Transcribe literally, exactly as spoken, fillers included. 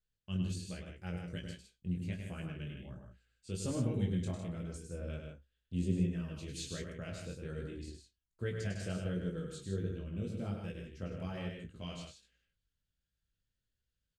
on just like out of print, and you can't find them anymore. So some of what we've been talking about is the using the analogy of Stripe Press, that there are these great texts out there that are obscure that no one knows about, that if you try to buy it, it could cost